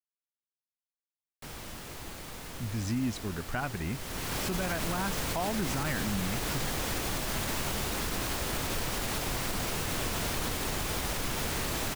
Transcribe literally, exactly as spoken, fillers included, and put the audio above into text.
disease or depravity, so that at last all desire in me